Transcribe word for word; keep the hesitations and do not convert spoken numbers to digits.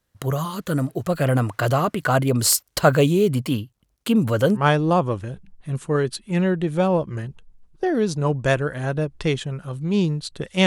पुरातनम् उपकरणं कदापि कार्यं स्थगयेदिति किं वदन्ति? My love of it, and for its inner development, there is no better adaptation of means to end.